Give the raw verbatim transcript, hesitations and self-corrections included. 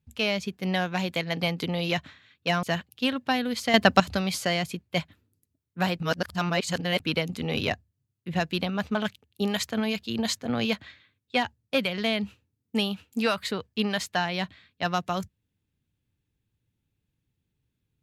ja sitten ne on vähitellen lentynyt ja, ja on kilpailuissa ja tapahtumissa ja sitten vähitellen on pidentynyt ja yhä pidemmät mä olen innostanut ja kiinnostanut ja, ja edelleen niin, juoksu innostaa ja, ja vapauttaa.